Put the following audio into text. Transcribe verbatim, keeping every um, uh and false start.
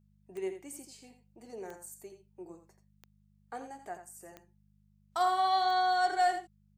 две тысячи двенадцатый год. Аннотация. Ара!